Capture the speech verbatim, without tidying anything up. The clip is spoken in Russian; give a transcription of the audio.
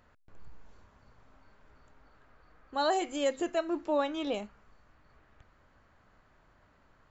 молодец это мы поняли